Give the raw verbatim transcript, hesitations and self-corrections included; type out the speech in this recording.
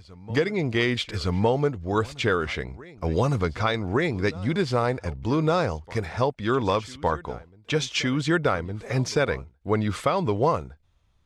Getting engaged is a moment worth cherishing. A one-of-a-kind ring that you design at Blue Nile can help your love sparkle. Just choose your diamond and setting. When you've found the one,